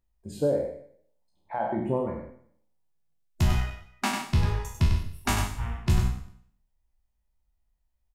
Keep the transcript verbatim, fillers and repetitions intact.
to say. Happy plumbing.